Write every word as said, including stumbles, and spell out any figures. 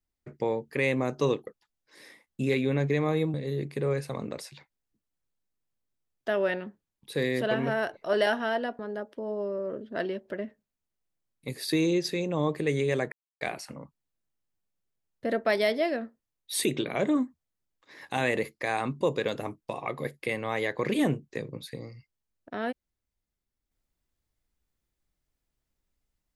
cuerpo, crema, todo el cuerpo. Y hay una crema bien, eh, quiero esa mandársela. Está bueno. Sí, Se por las mí- ha- o le vas a dar la manda por AliExpress. eh, sí, sí, no, que le llegue a la casa, ¿no? Pero para allá llega. Sí, claro. A ver, es campo, pero tampoco es que no haya corriente, pues, sí. Ay,